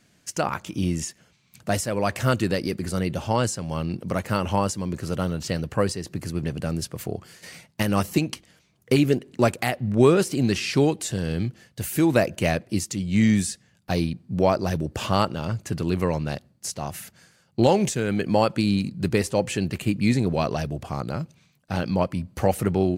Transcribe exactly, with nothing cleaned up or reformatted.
stuck is they say, well, I can't do that yet because I need to hire someone, but I can't hire someone because I don't understand the process because we've never done this before. And I think even like at worst in the short term, to fill that gap is to use a white label partner to deliver on that stuff. Long term, it might be the best option to keep using a white label partner. Uh, it might be profitable